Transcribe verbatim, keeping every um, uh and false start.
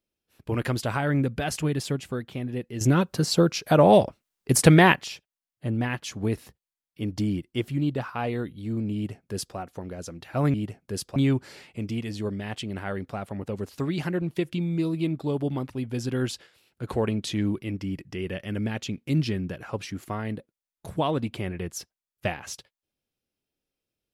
But when it comes to hiring, the best way to search for a candidate is not to search at all. It's to match and match with Indeed. If you need to hire, you need this platform, guys. I'm telling you, this platform. You, Indeed is your matching and hiring platform with over three hundred fifty million global monthly visitors, according to Indeed data, and a matching engine that helps you find quality candidates fast.